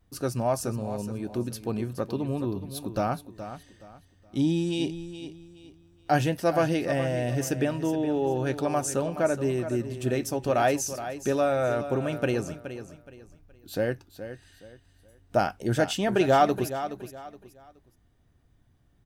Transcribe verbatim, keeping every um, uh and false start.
músicas nossas no, no YouTube disponível para todo mundo escutar. E a gente estava é, recebendo reclamação, cara, de, de, de direitos autorais pela, por uma empresa. Certo? Tá, eu já tinha brigado com os...